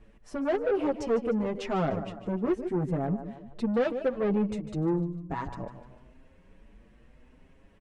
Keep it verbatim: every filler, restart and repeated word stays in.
So when they had taken their charge, they withdrew them to make them ready to do battle.